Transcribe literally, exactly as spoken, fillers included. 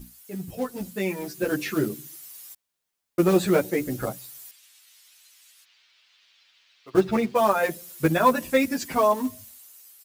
important things that are true for those who have faith in Christ. So verse twenty-five, but now that faith has come,